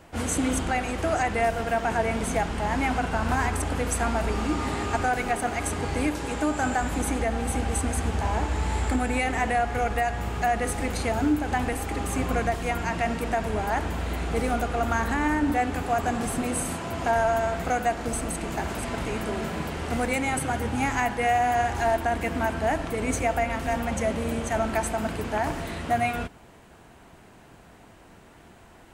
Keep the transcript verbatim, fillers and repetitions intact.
Bisnis plan itu ada beberapa hal yang disiapkan. Yang pertama, executive summary atau ringkasan eksekutif, itu tentang visi dan misi bisnis kita. Kemudian ada product uh, description, tentang deskripsi produk yang akan kita buat. Jadi untuk kelemahan dan kekuatan bisnis uh, produk bisnis kita, seperti itu. Kemudian yang selanjutnya ada uh, target market, jadi siapa yang akan menjadi calon customer kita, dan yang